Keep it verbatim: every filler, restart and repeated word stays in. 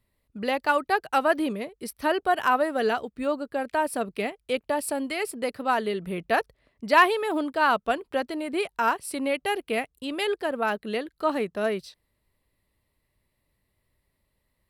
ब्लैकआउटक अवधिमे स्थल पर आबयवला उपयोगकर्तासबकेँ एकटा सन्देश देखबा लेल भेटत जाहिमे हुनका अपन प्रतिनिधि आ सीनेटर केँ ईमेल करबाक लेल कहैत अछि।